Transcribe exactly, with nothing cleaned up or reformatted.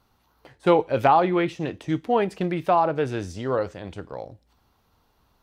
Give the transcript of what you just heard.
So evaluation at two points can be thought of as a zeroth integral.